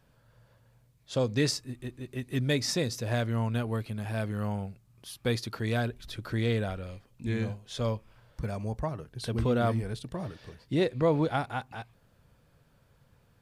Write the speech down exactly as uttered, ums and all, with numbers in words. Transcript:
So this it, it, it makes sense to have your own network and to have your own space to create to create out of. Yeah. You know? So put out more product. That's to put you, out, yeah, that's the product place. Yeah, bro. We, I, I, I,